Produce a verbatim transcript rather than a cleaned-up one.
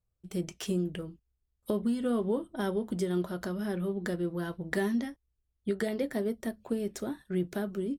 United Kingdom. Obwire obwo ahabw'okugira ngu hakaba hariho obugabe bwa Buganda, Uganda ekaba etakwetwa Republic